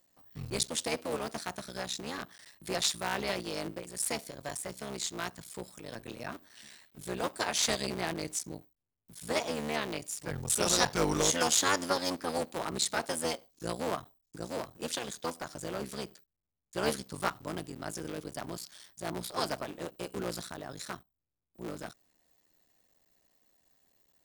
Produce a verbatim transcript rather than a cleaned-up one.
יש פה שתי פעולות אחת אחרי השנייה, והיא ישבה לעיין באיזה ספר, והספר נשמע תפוך לרגליה, ולא כאשר עיניה נעצמו, ועיניה נעצמו. שלושה דברים קרו פה, המשפט הזה גרוע, גרוע, אי אפשר לכתוב ככה, זה לא עברית. זה לא עברית טובה, בוא נגיד, מה זה, זה לא עברית, זה עמוס, זה עמוס עוז, אבל הוא לא זכה לעריכה, הוא לא זכה.